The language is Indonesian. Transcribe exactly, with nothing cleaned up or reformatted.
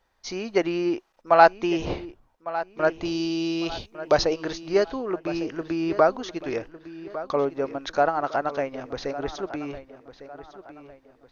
sih, jadi melatih melatih melatih bahasa Inggris dia tuh lebih lebih bagus gitu ya. Kalau zaman sekarang anak-anak kayaknya bahasa Inggris lebih